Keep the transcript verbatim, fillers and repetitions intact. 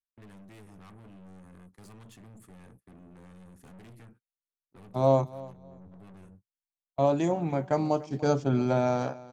للأندية هيلعبوا ال- كذا ماتش ليهم في في ال- في أمريكا، لو أنت تعرف اه الموضوع ده. اه ليهم كام ماتش كده في ال